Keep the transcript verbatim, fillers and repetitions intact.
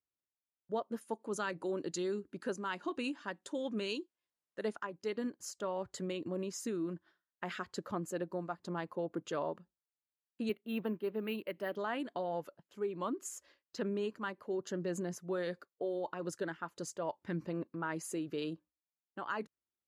what the fuck was I going to do? Because my hubby had told me that if I didn't start to make money soon, I had to consider going back to my corporate job. He had even given me a deadline of three months to make my coaching business work, or I was going to have to start pimping my C V. Now, I